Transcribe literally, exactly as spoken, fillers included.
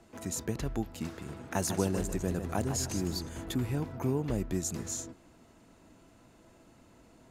practice better bookkeeping as, as well, well as develop other skills to help grow my business.